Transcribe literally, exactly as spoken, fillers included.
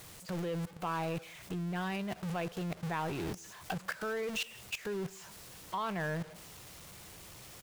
to live by the nine Viking values of courage, truth, honor,